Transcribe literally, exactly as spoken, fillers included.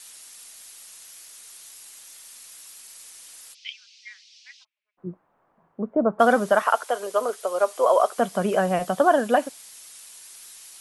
بُصّي، باستغرب بصراحة أكتر نظام استغربته أو أكتر طريقة، هي تعتبر الlife